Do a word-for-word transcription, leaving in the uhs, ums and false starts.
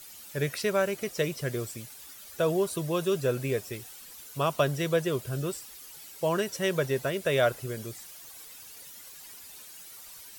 रिक्शे वारे खे चई छॾियोसीं त उहो सुबुह जो जल्दी अचे। मां पंजे बजे उठंदुसि, पौणे छहें बजे ताईं तयारु थी वेंदुसि।